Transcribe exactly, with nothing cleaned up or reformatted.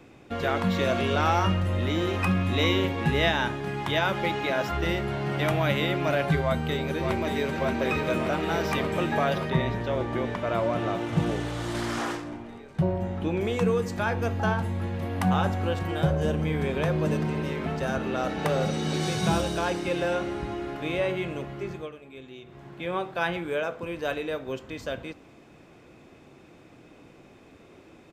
च्या अक्षर ला, ली, ले, ल्या यापैकी असते तेव्हा हे मराठी वाक्य इंग्रजीमध्ये रूपांतरित करताना सिंपल पास्ट टेन्सचा उपयोग करावा लागतो. तुम्ही रोज काय करता? हाच प्रश्न जर मी वेगळ्या पद्धतीने विचारला तर तुम्ही काल काय केलं? क्रिया ही नुकतीच घडून गेली किंवा काही वेळापूर्वी झालेल्या गोष्टीसाठी